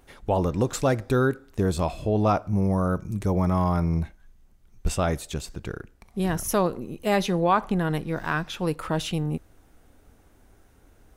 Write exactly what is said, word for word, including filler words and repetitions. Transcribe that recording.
While it looks like dirt, there's a whole lot more going on besides just the dirt. Yeah, you know? So as you're walking on it, you're actually crushing